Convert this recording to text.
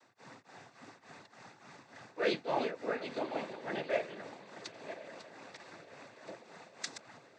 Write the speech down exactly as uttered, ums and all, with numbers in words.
Wait, boy, where are you going?